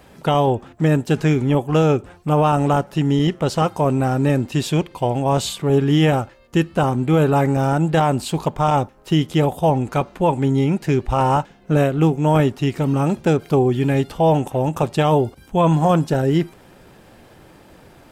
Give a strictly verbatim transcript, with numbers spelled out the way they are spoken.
เก้าแม้นจะถูกยกเลิกระหว่างรัฐที่มีประชากรหนาแน่นที่สุดของออสเตรเลียติดตามด้วยรายงานด้านสุขภาพที่เกี่ยวข้องกับพวกแม่หญิงถือผ้าและลูกน้อยที่กำลังเติบโตอยู่ในท้องของเขาเจ้าความห้อนใจ